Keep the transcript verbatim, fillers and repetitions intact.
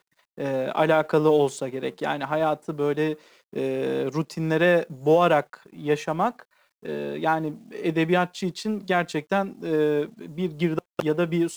eee, alakalı olsa gerek. Yani hayatı böyle, eee, rutinlere boğarak yaşamak, eee, yani edebiyatçı için gerçekten, eee, bir girdap ya da bir